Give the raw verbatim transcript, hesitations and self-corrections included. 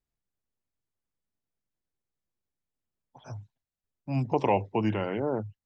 Un po' troppo direi, eh.